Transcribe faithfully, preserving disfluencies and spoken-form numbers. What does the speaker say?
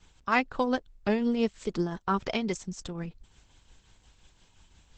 I call it Only a Fiddler, after Andersen's story.